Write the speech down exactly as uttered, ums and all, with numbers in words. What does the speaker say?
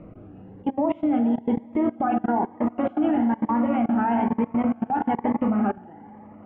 Emotionally, it's still quite raw, especially when my mother and I had witnessed what happened to my husband.